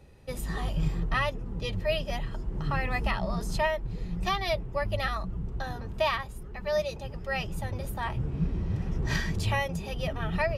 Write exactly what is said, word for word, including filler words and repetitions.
Just like, I did pretty good hard workout. Well, I was trying, kind of working out um, fast. I really didn't take a break, so I'm just like trying to get my heart